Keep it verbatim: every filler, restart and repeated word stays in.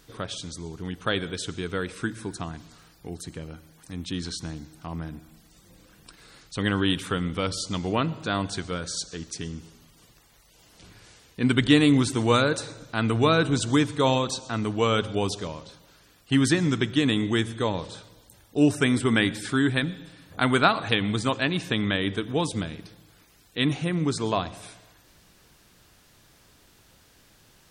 questions, Lord, and we pray that this would be a very fruitful time altogether. In Jesus' name, amen. So I'm going to read from verse number one down to verse eighteen. In the beginning was the Word, and the Word was with God, and the Word was God. He was in the beginning with God. All things were made through him, and without him was not anything made that was made. In him was life,